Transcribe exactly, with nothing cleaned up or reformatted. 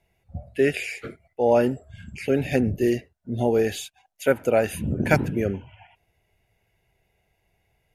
Dull, boen, llwynhendy, mhowys, trefdraeth, cadmiwm.